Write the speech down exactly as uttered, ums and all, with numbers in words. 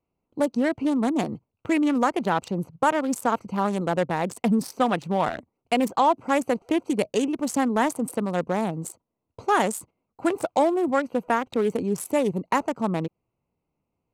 like European linen, premium luggage options, buttery soft Italian leather bags, and so much more. And it's all priced at fifty to eighty percent less than similar brands. Plus, Quince only works with factories that use safe and ethical manufacturing.